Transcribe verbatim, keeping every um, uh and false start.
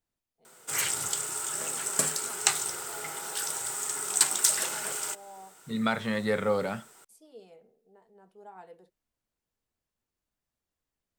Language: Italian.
Il margine di errore? Sì, na- naturale, perché